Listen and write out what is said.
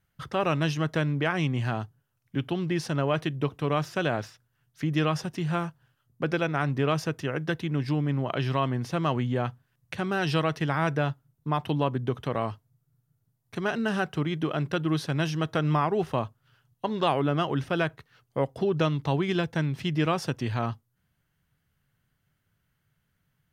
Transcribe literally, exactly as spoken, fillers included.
اختار نجمة بعينها لتمضي سنوات الدكتوراه الثلاث في دراستها بدلا عن دراسة عدة نجوم وأجرام سماوية كما جرت العادة مع طلاب الدكتوراه. كما أنها تريد أن تدرس نجمة معروفة أمضى علماء الفلك عقودا طويلة في دراستها.